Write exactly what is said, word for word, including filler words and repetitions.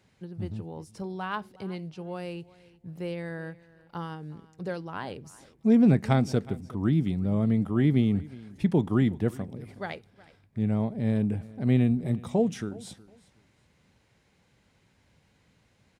individuals mm-hmm. to laugh and enjoy their um, their lives. Well, even the concept of grieving, though. I mean, grieving, people grieve differently. Right. You know, and I mean, in, in cultures,